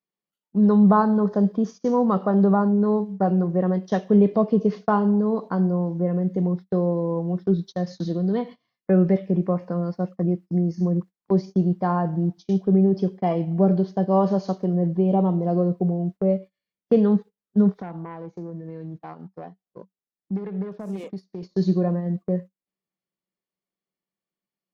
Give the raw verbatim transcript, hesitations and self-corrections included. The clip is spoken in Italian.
Non vanno tantissimo, ma quando vanno, vanno veramente, cioè quelle poche che fanno hanno veramente molto, molto successo, secondo me, proprio perché riportano una sorta di ottimismo, di positività, di cinque minuti, ok, guardo sta cosa, so che non è vera, ma me la godo comunque, che non, non fa male, secondo me, ogni tanto, ecco. Dovrebbero farlo Sì. più spesso, sicuramente.